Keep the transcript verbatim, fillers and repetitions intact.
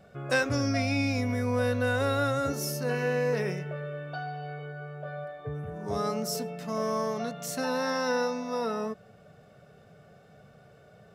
And believe me when I say, once upon a time